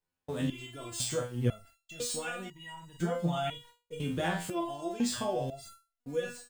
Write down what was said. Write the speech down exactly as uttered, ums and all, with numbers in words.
and you go straight, you know, just slightly beyond the drip line, and you backfill all these holes with